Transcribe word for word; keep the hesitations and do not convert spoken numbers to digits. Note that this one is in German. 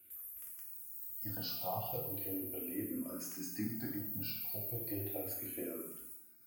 Ihre Sprache und ihr Überleben als distinkte ethnische Gruppe gilt als gefährdet.